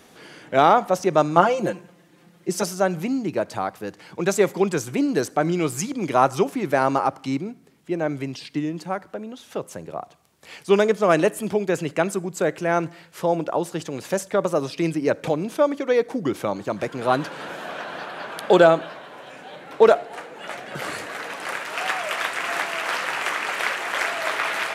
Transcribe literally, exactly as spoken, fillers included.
Ja, was die aber meinen, ist, dass es ein windiger Tag wird und dass sie aufgrund des Windes bei minus sieben Grad so viel Wärme abgeben, wie an einem windstillen Tag bei minus vierzehn Grad. So, und dann gibt es noch einen letzten Punkt, der ist nicht ganz so gut zu erklären, Form und Ausrichtung des Festkörpers, also stehen sie eher tonnenförmig oder eher kugelförmig am Beckenrand? Oder, oder...